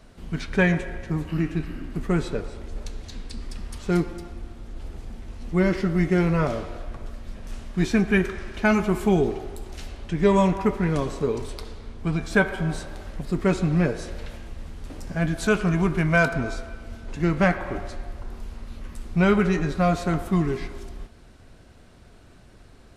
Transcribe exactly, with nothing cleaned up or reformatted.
which claimed to have completed the process. So, where should we go now? We simply cannot afford to go on crippling ourselves with acceptance of the present mess, and it certainly would be madness to go backwards. Nobody is now so foolish